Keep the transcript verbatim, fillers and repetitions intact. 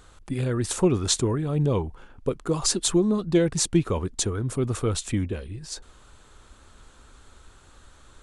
The air is full of the story, I know, but gossips will not dare to speak of it to him for the first few days.